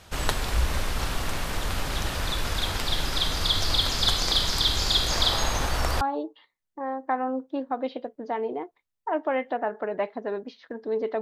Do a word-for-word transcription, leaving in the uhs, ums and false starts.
কারণ কি হবে সেটা তো জানি না। তারপরেরটা তারপরে দেখা যাবে। বিশেষ করে তুমি যেটা